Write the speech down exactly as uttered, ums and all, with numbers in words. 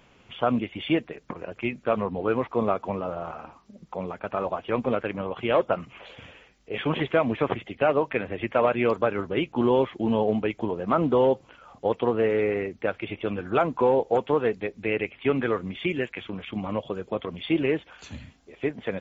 SAM diecisiete, porque aquí claro, nos movemos con la, con la, con la catalogación, con la terminología OTAN. Es un sistema muy sofisticado que necesita varios, varios vehículos, uno un vehículo de mando, otro de, de adquisición del blanco, otro de, de, de erección de los misiles, que es un, es un manojo de cuatro misiles. Sí. Es decir, se